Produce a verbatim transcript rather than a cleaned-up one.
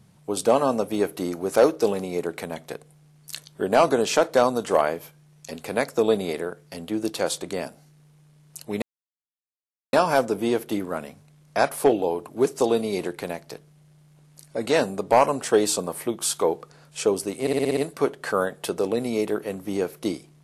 was done on the V F D without the lineator connected. We're now going to shut down the drive and connect the lineator and do the test again. We now have the V F D running at full load with the lineator connected. Again, the bottom trace on the Fluke scope shows the input current to the lineator and V F D.